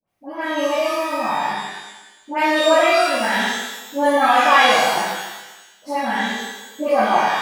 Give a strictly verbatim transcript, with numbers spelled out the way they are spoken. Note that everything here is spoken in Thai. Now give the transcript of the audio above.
แล้วทางนี้ไม่ได้เงินหรองานนี้ก็ได้เงินนะเงินน้อยไปเหรอใช่ไหมพี่จะบอก